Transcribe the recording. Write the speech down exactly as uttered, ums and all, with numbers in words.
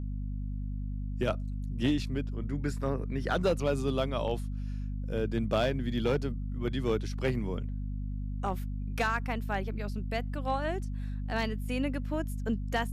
Ja, gehe ich mit. Und du bist noch nicht ansatzweise so lange auf äh, den Beinen wie die Leute, über die wir heute sprechen wollen. Auf gar keinen Fall. Ich habe mich aus dem Bett gerollt, meine Zähne geputzt und das